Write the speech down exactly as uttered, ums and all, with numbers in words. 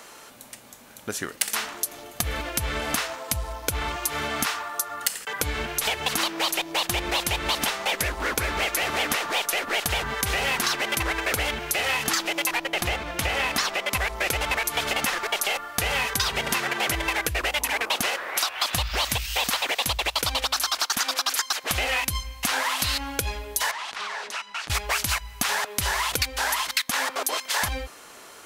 Let's hear it.